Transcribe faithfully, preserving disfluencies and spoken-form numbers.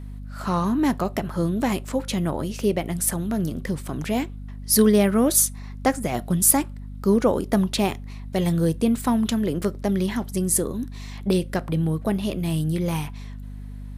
Khó mà có cảm hứng và hạnh phúc cho nổi khi bạn đang sống bằng những thực phẩm rác. Julia Rose, tác giả cuốn sách Cứu rỗi tâm trạng và là người tiên phong trong lĩnh vực tâm lý học dinh dưỡng, đề cập đến mối quan hệ này như là